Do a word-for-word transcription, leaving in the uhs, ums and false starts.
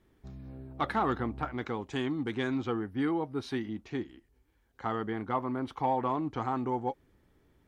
A CARICOM technical team begins a review of the C E T. Caribbean governments called on to hand over